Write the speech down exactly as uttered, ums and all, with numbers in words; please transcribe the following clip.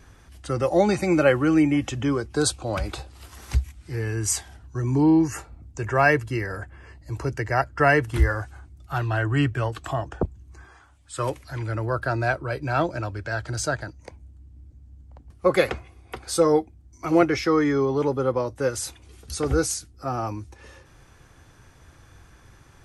So the only thing that I really need to do at this point is remove the drive gear and put the drive gear on my rebuilt pump. So I'm going to work on that right now, and I'll be back in a second. Okay, so I wanted to show you a little bit about this. So this um,